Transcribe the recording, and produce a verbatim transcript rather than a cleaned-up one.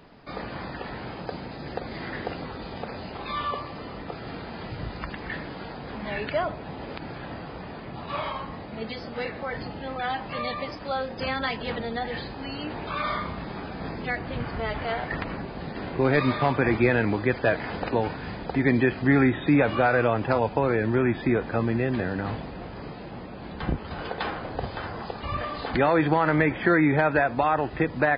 And there you go. I just wait for it to fill up, and if it slows down, I give it another squeeze, start things back up. Go ahead and pump it again, and we'll get that flow. You can just really see, I've got it on telephoto, and really see it coming in there now. You always want to make sure you have that bottle tipped back